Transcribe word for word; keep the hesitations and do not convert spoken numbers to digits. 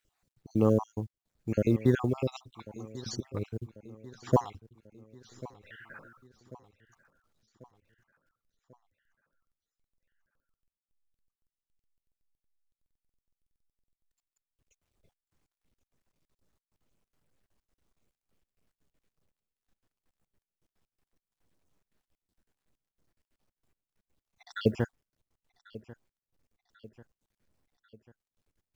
No, no hay vida humana